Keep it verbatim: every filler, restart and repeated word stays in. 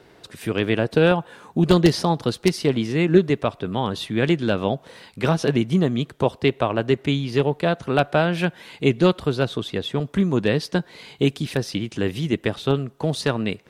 Ce qui fut révélateur, où dans des centres spécialisés, le département a su aller de l'avant grâce à des dynamiques portées par l'A D P I zéro quatre, la Page et d'autres associations plus modestes et qui facilitent la vie des personnes concernées.